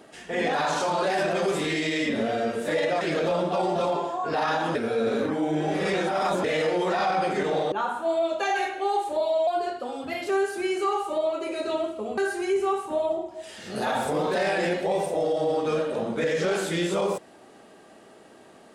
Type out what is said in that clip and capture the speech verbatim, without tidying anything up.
Et la chandelle de rosine fait d'un rire don don don, la nuit de loup et le farceur au la reculon. La fontaine est profonde, tombée, je suis au fond, des gueudons tombent, je suis au fond. La fontaine est profonde, tombée, je suis au fond.